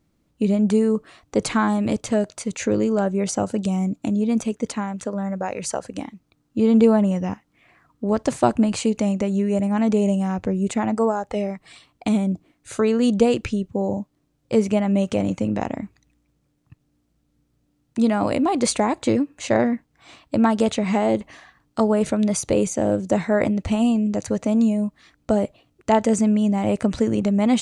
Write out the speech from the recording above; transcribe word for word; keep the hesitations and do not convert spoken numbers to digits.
You didn't do the time it took to truly love yourself again, and you didn't take the time to learn about yourself again. You didn't do any of that. What the fuck makes you think that you getting on a dating app or you trying to go out there and freely date people is going to make anything better? You know, it might distract you, sure. It might get your head away from the space of the hurt and the pain that's within you, but that doesn't mean that it completely diminishes